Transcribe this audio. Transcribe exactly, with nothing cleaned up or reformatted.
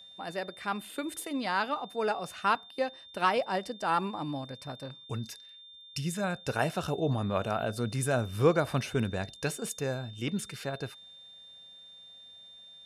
Also er bekam fünfzehn Jahre, obwohl er aus Habgier drei alte Damen ermordet hatte. Und dieser dreifache Oma-Mörder, also dieser Würger von Schöneberg, das ist der Lebensgefährte